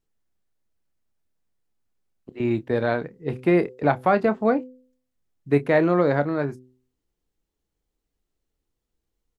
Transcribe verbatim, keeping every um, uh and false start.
Literal. Es que la falla fue de que a él no lo dejaron as-